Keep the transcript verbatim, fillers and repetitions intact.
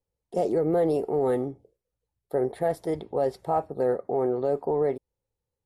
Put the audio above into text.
Get Your Money On from Trusted was popular on local radio.